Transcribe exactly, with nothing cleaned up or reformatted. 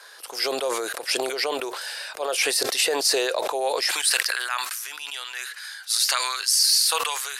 rządowych poprzedniego rządu ponad sześćset tysięcy, około osiemset lamp wymienionych zostało z sodowych